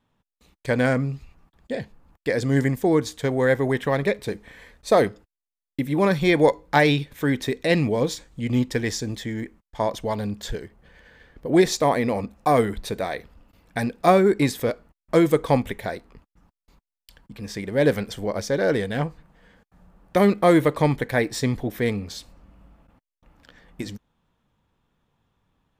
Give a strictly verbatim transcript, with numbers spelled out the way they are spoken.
can, um, yeah, get us moving forwards to wherever we're trying to get to. So if you want to hear what A through to N was, you need to listen to parts one and two. But we're starting on O today. And O is for overcomplicate. You can see the relevance of what I said earlier now. Don't overcomplicate simple things. It's